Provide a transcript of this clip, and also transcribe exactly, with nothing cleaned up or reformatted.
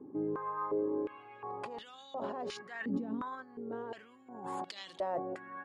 که راهش در جهان معروف گردد.